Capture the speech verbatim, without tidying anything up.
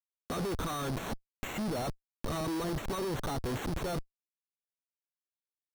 other cards shoot up, um, like Smuggler's Copper shoots up